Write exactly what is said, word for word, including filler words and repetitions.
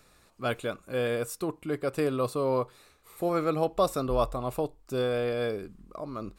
Verkligen. Ett stort lycka till och så får vi väl hoppas ändå att han har fått eh, ja, men,